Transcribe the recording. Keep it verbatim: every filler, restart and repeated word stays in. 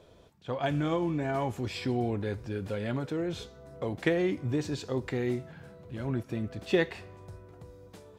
So I know now for sure that the diameter is okay, this is okay. The only thing to check